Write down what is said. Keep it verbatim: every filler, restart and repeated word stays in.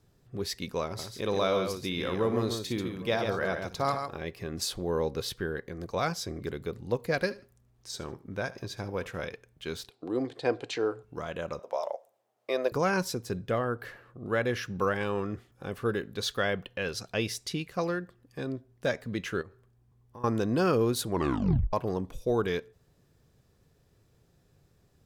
whiskey glass. It allows the aromas to gather at the top. I can swirl the spirit in the glass and get a good look at it. So that is how I try it. Just room temperature right out of the bottle. In the glass, it's a dark reddish brown. I've heard it described as iced tea colored, and that could be true. On the nose, when I bottle and poured it,